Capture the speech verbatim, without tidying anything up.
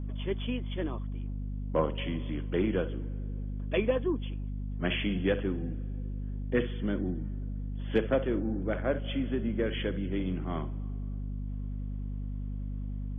چه چیز شناختیم؟ با چیزی غیر از او. غیر از او چی؟ مشیت او، اسم او، صفت او و هر چیز دیگر شبیه اینها.